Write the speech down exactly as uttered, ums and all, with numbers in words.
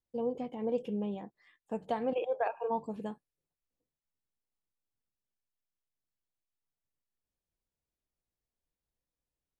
لو انت هتعملي كمية، فبتعملي ايه بقى في الموقف ده؟